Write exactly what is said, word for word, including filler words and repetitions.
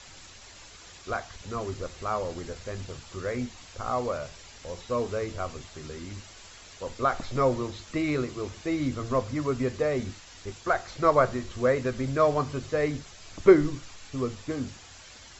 Black snow is a flower with a scent of great power, or so they'd have us believe. But black snow will steal, it will thieve, and rob you of your day. If black snow had its way, there'd be no one to say boo to a goose.